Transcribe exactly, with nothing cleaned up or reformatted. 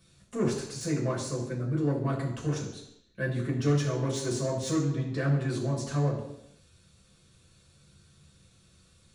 First, to say to myself in the middle of my contortions, and you can judge how much this uncertainty damages one's talent.